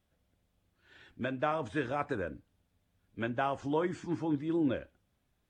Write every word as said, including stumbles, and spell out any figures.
Men darf sich rattern. Men darf laufen von Wilne.